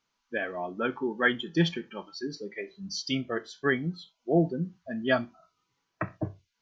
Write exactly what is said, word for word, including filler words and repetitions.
There are local ranger district offices located in Steamboat Springs, Walden, and Yampa.